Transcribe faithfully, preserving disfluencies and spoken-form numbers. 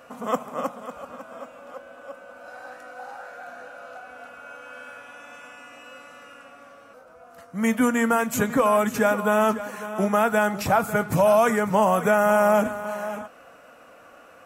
میدونی من چه کار کردم؟ اومدم کف پای مادر